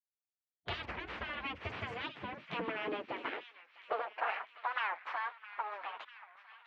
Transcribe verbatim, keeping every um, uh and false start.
Size tüm emanet eder. Dokuz, on altı, on beş.